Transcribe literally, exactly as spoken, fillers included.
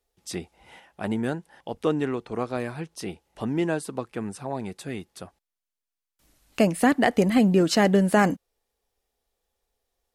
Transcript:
아니면 없던 일로 돌아가야 할지 번민할 수밖에 없는 상황에 처해 있죠. Cảnh sát đã tiến hành điều tra đơn giản.